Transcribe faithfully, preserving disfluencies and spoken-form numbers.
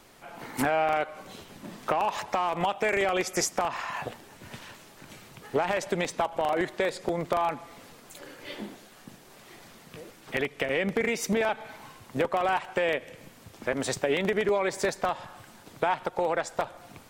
ää, kahta materialistista lähestymistapaa yhteiskuntaan. Eli empirismiä, joka lähtee tämmöisestä individualistisesta lähtökohdasta,